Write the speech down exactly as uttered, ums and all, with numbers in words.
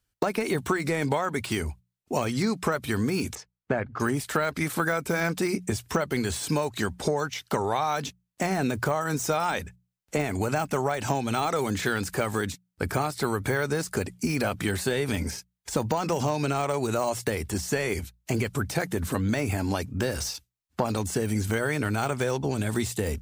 Like at your pregame barbecue. While you prep your meats, that grease trap you forgot to empty is prepping to smoke your porch, garage, and the car inside. And without the right home and auto insurance coverage, the cost to repair this could eat up your savings. So bundle home and auto with Allstate to save and get protected from mayhem like this. Bundled savings variant are not available in every state.